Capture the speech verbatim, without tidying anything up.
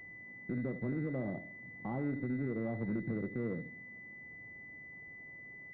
இந்த பணிகளை ஆயுள் பெருகி விரைவாக முடிப்பதற்கு